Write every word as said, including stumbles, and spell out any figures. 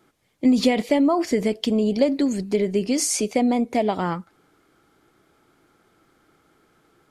Nger tamawt d akken yella-d ubeddel deg-s si tama n talɣa.